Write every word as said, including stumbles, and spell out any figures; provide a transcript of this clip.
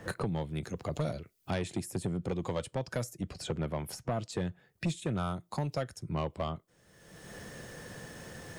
komowni kropka p l. A jeśli chcecie wyprodukować podcast i potrzebne wam wsparcie, piszcie na kontakt małpa